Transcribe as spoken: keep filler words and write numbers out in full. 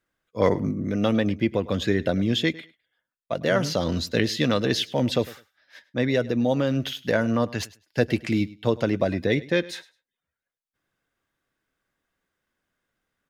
or not many people consider it a music, but there mm-hmm. are sounds. There is, you know, there is forms of, maybe at the moment they are not aesthetically totally validated.